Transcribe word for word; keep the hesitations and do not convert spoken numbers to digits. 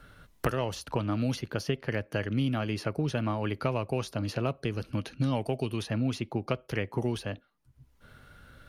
Praostkonna muusikasekretär Miina-Liisa Kuusemaa oli kava koostamisel appi võtnud Nõo koguduse muusiku Katre Kruse.